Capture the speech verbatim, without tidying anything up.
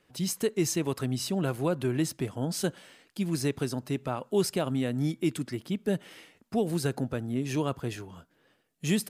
Et c'est votre émission La Voix de l'Espérance qui vous est présentée par Oscar Miani et toute l'équipe pour vous accompagner jour après jour. Juste